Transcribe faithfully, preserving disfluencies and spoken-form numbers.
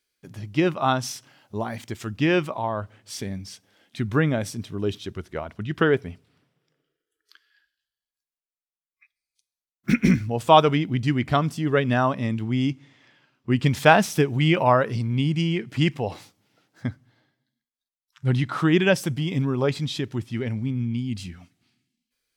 to give us life, to forgive our sins, to bring us into relationship with God. Would you pray with me? Well, Father, we, we do. We come to you right now, and we, we confess that we are a needy people. Lord, you created us to be in relationship with you, and we need you.